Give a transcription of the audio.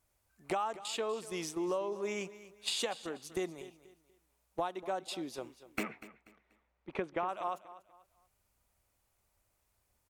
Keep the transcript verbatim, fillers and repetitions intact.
God chose these lowly shepherds, didn't he? Why did God choose them? Because God often